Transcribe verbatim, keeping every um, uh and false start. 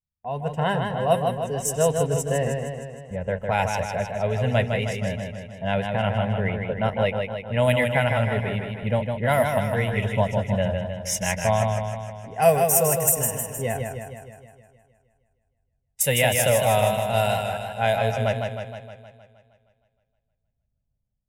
All the time. I love them. It's still to this day. Yeah, they're classic. I, I was in my basement and I was kind of hungry, but not like, you know, when you're kind of hungry, but you, you don't, you're not hungry, you just want something to snack on. Oh, so like a snack. Yeah. yeah. So yeah, so um, uh, I, I was in my